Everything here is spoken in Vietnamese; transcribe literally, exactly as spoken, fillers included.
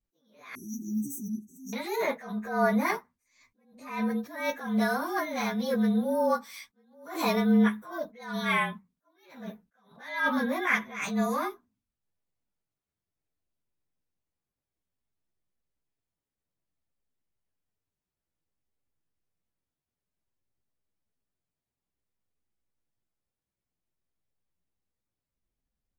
Nó rất là cồng kềnh á. Mình thà mình thuê còn đỡ hơn là bây giờ mình mua. Mình mua có thể là mình mặc có một lần à, không biết là mình còn bao lâu mình mới mặc lại nữa.